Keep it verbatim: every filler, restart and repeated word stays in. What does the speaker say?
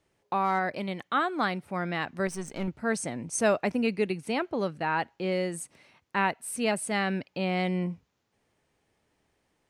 are in an online format versus in person. So I think a good example of that is at C S M in